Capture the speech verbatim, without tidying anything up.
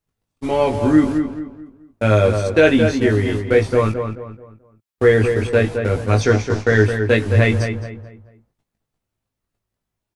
small group uh, study series based on prayers for Satan. Uh, my search for prayers for Satan hates.